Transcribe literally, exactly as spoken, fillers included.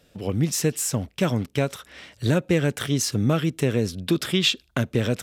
En mille sept cent quarante-quatre, l'impératrice Marie-Thérèse d'Autriche, impératrice